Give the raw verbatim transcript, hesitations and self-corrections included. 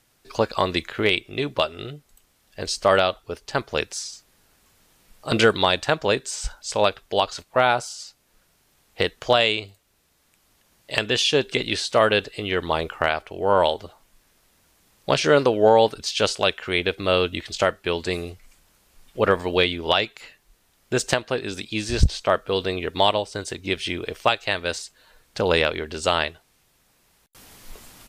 Click on the Create New button and start out with Templates. Under My Templates, select Blocks of Grass, hit play, and this should get you started in your Minecraft world. Once you're in the world, it's just like creative mode. You can start building whatever way you like. This template is the easiest to start building your model since it gives you a flat canvas to lay out your design.